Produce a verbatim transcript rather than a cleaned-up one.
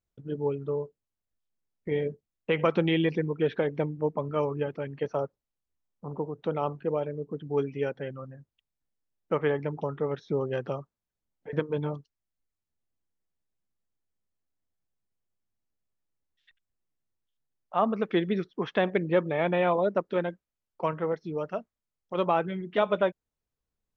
भी बोल दो कि एक बार तो नील नितिन मुकेश का एकदम वो पंगा हो गया था इनके साथ। उनको कुछ तो नाम के बारे में कुछ बोल दिया था इन्होंने, तो फिर एकदम कंट्रोवर्सी हो गया था। एकदम बिना। हाँ मतलब फिर भी उस, उस टाइम पे जब नया नया हुआ तब तो है ना कंट्रोवर्सी हुआ था। और तो बाद में भी क्या पता।